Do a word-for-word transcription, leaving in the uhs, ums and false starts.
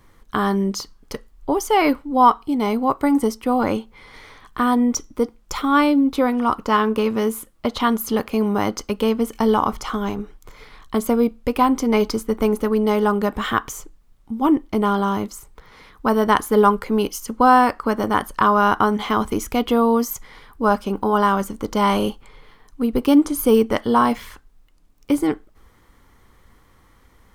and also what, you know, what brings us joy. And the time during lockdown gave us a chance to look inward. It gave us a lot of time. And so we began to notice the things that we no longer perhaps want in our lives, whether that's the long commutes to work, whether that's our unhealthy schedules, working all hours of the day. We begin to see that life isn't